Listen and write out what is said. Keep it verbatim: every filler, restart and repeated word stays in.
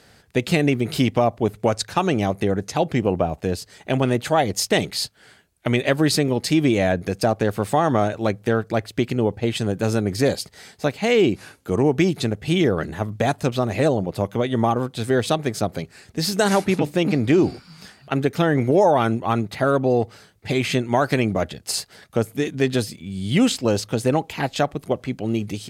They can't even keep up with what's coming out there to tell people about this. And when they try, it stinks. I mean, every single T V ad that's out there for pharma, like they're like speaking to a patient that doesn't exist. It's like, hey, go to a beach and a pier and have bathtubs on a hill and we'll talk about your moderate to severe something something. This is not how people think and do. I'm declaring war on on terrible patient marketing budgets because they, they're just useless because they don't catch up with what people need to